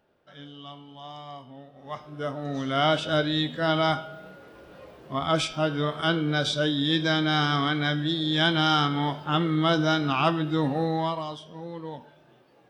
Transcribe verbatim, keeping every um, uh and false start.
إلا الله وحده لا شريك له وأشهد أن سيدنا ونبينا محمدًا عبده ورسوله